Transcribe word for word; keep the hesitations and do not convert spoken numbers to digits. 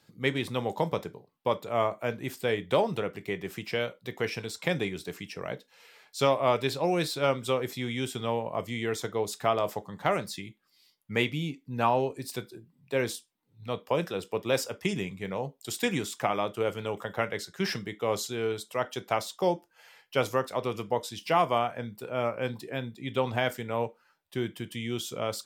maybe it's no more compatible. But uh, and if they don't replicate the feature, the question is, can they use the feature, right? So uh, there's always, um, so if you used to know a few years ago Scala for concurrency, maybe now it's that there is not pointless, but less appealing, you know, to still use Scala to have, you know, concurrent execution, because uh, structured task scope just works out of the box is Java, and uh, and and you don't have, you know, to to to use uh,